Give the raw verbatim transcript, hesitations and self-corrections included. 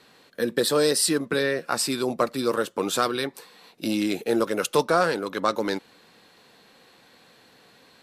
El P S O E siempre ha sido un partido responsable y en lo que nos toca, en lo que va a comenzar.